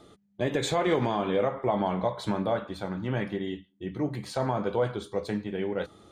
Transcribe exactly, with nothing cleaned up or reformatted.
Näiteks Harjumaal ja Raplamaal kaks mandaati saanud nimekiri ei pruugiks samade toetusprotsentide juures